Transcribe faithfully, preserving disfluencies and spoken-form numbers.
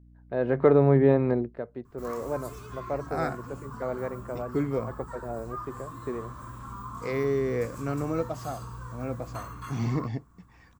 Eh, recuerdo muy bien el capítulo, bueno, la parte ah, donde tocan cabalgar en caballo, disculpa. Acompañada de música. Sí, dime. Eh, no, no me lo he pasado, no me lo he pasado.